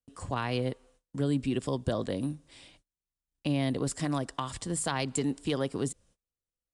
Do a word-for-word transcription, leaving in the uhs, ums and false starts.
quiet, really beautiful building. And it was kind of like off to the side, didn't feel like it was